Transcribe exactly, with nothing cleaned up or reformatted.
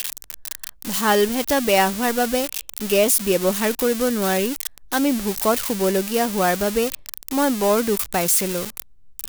Valve এটা বেয়া হোৱাৰ বাবে গেছ ব্যৱহাৰ কৰিব নোৱাৰি আমি ভোকত শুবলগীয়া হোৱাৰ বাবে মই বৰ দুখ পাইছিলোঁ।